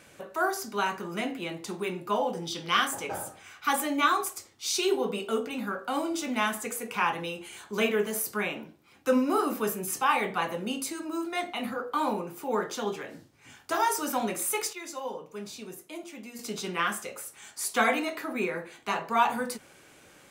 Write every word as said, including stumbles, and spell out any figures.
The first Black Olympian to win gold in gymnastics, has announced she will be opening her own gymnastics academy later this spring. The move was inspired by the Me Too movement and her own four children. Dawes was only six years old when she was introduced to gymnastics, starting a career that brought her to